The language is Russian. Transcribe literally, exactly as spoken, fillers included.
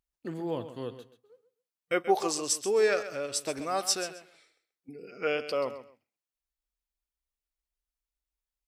Вот, вот. Эпоха застоя, стагнация – это